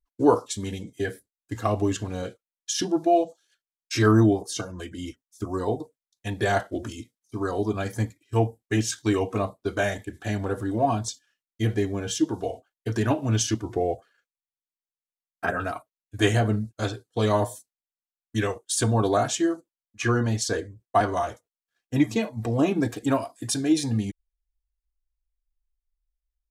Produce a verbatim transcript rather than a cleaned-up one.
works, meaning if the Cowboys win a Super Bowl, Jerry will certainly be thrilled and Dak will be thrilled. And I think he'll basically open up the bank and pay him whatever he wants if they win a Super Bowl. If they don't win a Super Bowl, I don't know. If they have a, a playoff, you know, similar to last year, Jerry may say bye-bye. And you can't blame the, you know, it's amazing to me.